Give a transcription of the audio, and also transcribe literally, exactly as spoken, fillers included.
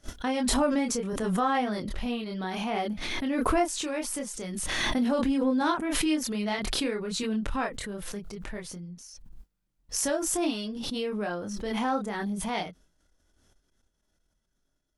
I am tormented with a violent pain in my head, and request your assistance, and hope you will not refuse me that cure which you impart to afflicted persons." So saying, he arose, but held down his head.